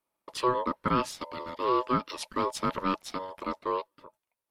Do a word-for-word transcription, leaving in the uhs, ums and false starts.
Tgau a pressa dalla rega es quel servetg en gratuit.